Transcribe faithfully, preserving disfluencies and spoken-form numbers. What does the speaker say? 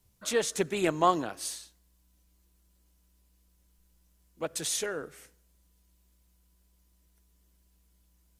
just to be among us, but to serve.